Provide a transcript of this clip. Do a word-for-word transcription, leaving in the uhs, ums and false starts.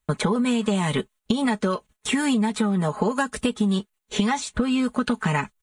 の町名である、飯名と旧稲町の方角的に、東ということから、